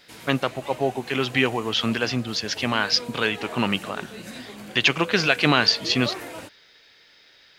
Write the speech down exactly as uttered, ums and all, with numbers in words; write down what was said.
cuenta poco a poco que los videojuegos son de las industrias que más rédito económico dan. De hecho, creo que es la que más, si nos